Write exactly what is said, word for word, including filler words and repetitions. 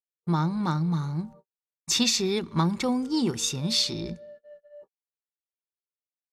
忙忙忙，其实忙中亦有闲时。